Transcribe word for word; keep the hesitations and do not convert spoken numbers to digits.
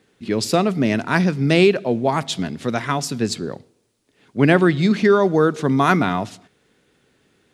Son of man, I have made a watchman for the house of Israel. Whenever you hear a word from my mouth,